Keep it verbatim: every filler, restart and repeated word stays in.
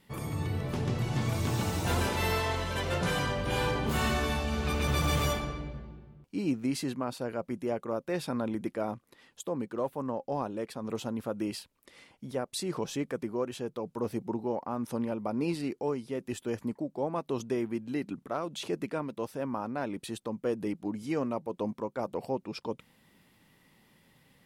Οι ειδήσεις μας, αγαπητοί ακροατές, αναλυτικά. Στο μικρόφωνο ο Αλέξανδρος Ανιφαντής. Για ψύχωση κατηγόρησε το πρωθυπουργό Άνθονι Αλμπανίζη ο ηγέτης του Εθνικού Κόμματος David Littleproud σχετικά με το θέμα ανάληψης των πέντε υπουργείων από τον προκάτοχό του Σκοτ